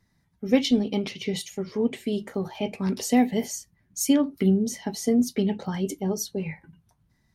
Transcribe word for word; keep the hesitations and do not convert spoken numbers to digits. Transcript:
Originally introduced for road vehicle headlamp service, sealed beams have since been applied elsewhere.